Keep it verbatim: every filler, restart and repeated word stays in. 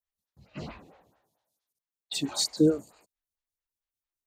Sit still.